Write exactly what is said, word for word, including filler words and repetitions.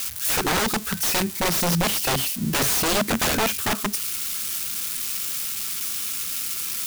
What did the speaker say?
Für eure Patienten ist es wichtig, dass sie Gebärdensprache